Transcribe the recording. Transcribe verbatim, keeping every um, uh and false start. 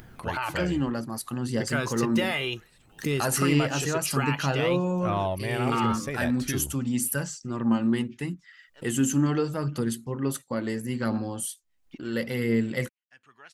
Oaxaca, sino las más conocidas because en Colombia. Today hace hace bastante calor, oh, man, I was gonna say eh, hay that muchos too. turistas normalmente. Eso es uno de los factores por los cuales, digamos, le- el, el